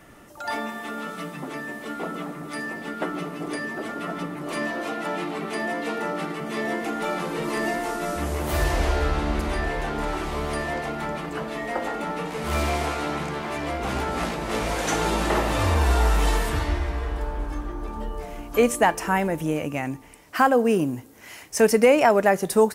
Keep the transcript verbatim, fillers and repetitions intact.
It's that time of year again, Halloween. So today I would like to talk